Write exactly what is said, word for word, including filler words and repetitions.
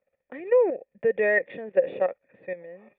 I know the directions that sharks swim in.